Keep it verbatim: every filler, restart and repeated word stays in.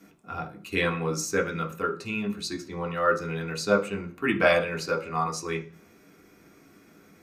Uh, Cam was seven of thirteen for sixty-one yards and an interception. Pretty bad interception, honestly.